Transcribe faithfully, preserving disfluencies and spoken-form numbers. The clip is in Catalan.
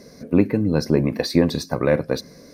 S'apliquen les limitacions establertes.